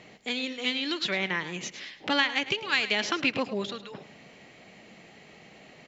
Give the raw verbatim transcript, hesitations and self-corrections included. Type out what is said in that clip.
and it and it looks very nice. But like I think right, there are some people who also do